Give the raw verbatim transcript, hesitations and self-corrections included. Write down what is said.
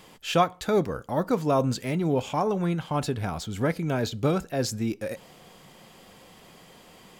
Shocktober, Ark of Loudoun's annual Halloween haunted house, was recognized both as the... Uh,